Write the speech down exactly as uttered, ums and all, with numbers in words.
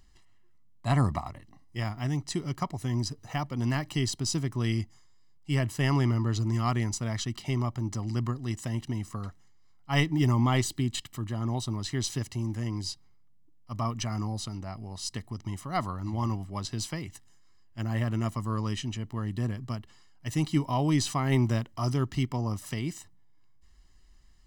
better about it. Yeah, I think two, a couple things happened. In that case specifically, he had family members in the audience that actually came up and deliberately thanked me for, I, you know, my speech for John Olson was, here's fifteen things about John Olson that will stick with me forever. And one of was his faith. And I had enough of a relationship where he did it. But I think you always find that other people of faith